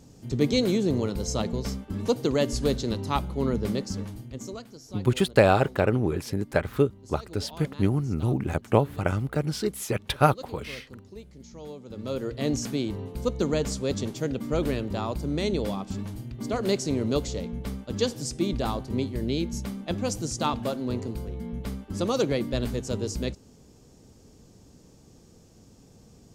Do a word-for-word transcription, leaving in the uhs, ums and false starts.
بہٕ چھُس تیار کرن وٲلۍ سٕنٛدِ طرفہٕ وقتس پٮ۪ٹھ میون نوٚو لیپ ٹاپ فراہم کرنہٕ سۭتۍ سٮ۪ٹھاہ خۄش۔ Adjust the speed dial to meet your needs and press the stop button when complete. Some other great benefits of this mix